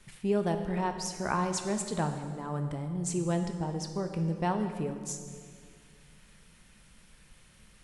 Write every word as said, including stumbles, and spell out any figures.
feel that perhaps her eyes rested on him now and then as he went about his work in the valley fields.